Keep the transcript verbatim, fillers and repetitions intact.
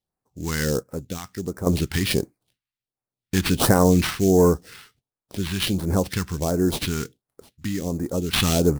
where a doctor becomes a patient. It's a challenge for physicians and healthcare providers to be on the other side of